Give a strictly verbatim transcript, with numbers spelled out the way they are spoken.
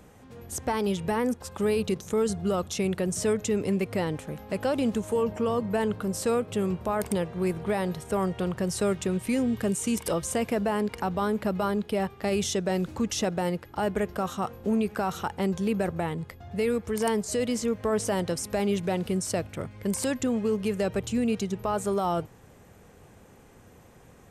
Spanish banks created first blockchain consortium in the country. According to Folklore Bank Consortium, partnered with Grant Thornton Consortium Film, consists of Seca Bank, Abanca Bankia, Caixa Bank, Caixa Bank, Ibercaja, Unicaja and Liberbank. They represent thirty-three percent of Spanish banking sector. Consortium will give the opportunity to puzzle out